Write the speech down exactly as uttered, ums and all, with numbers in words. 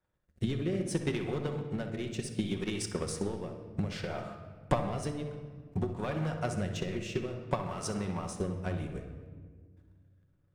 является переводом на греческий еврейского слова «машиах» – «помазанник», буквально означающего «помазанный маслом оливы».